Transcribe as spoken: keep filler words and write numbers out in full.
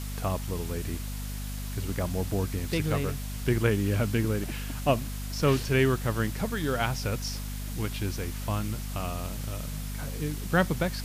top little lady, because we got more board games big to cover. Lady. Big lady, yeah, big lady. Um, so today we're covering Cover Your Assets, which is a fun, uh, uh, Grandpa Beck's